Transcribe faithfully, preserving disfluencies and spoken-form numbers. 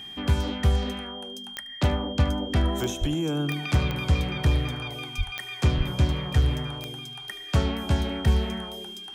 Wir spielen